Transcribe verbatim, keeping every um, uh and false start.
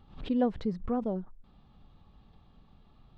He loved his brother.